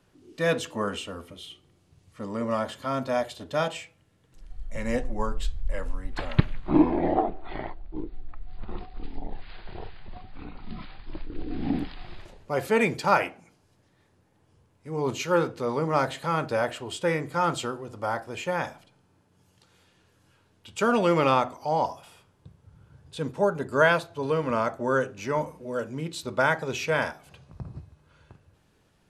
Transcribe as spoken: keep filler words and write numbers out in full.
dead square surface for the Luminox contacts to touch, and it works every time. By fitting tight, it will ensure that the Luminox contacts will stay in concert with the back of the shaft. To turn a Luminox off, it's important to grasp the Luminox where it, where it meets the back of the shaft.